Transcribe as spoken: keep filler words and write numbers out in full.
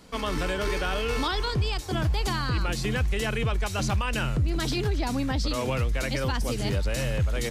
Manzanero, què tal? Molt bon dia, Héctor Ortega. Imagina't que ja arriba el cap de setmana. M'imagino ja, m'ho imagino. Però bueno, encara queda uns quants dies, eh? Perquè